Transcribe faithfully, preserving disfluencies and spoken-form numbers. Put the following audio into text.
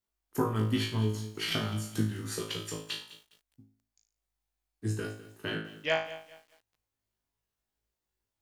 for an additional chance to do such and such. Is that fair? Yeah.